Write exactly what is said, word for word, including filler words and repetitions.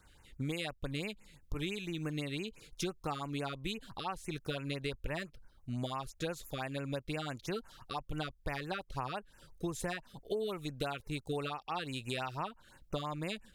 में अपने प्रीलिमिनरी च कामयाबी हासिल करने दे परैंत्त मास्टर्स फाइनल मतेहान च अपना पैह्ला थाह्र कुसै होर विद्यार्थी कोला हारी गेआ हा तां में